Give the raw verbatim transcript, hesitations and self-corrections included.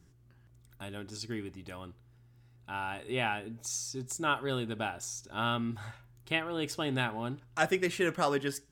I don't disagree with you, Dylan. Uh, yeah, it's it's not really the best. Um, can't really explain that one. I think they should have probably just